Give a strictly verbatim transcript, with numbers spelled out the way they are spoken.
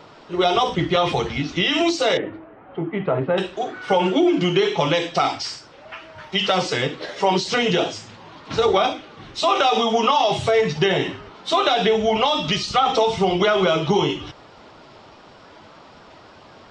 We were not prepared for this. He even said to Peter, he said, from whom do they collect tax? Peter said, from strangers. He said, well, so that we will not offend them, so that they will not distract us from where we are going.